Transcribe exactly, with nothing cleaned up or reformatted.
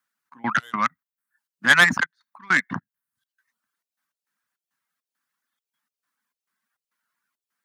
screwdriver. Then I said, screw it.